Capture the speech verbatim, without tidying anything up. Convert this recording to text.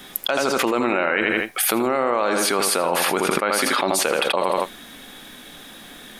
As a preliminary, familiarize yourself with the basic concept of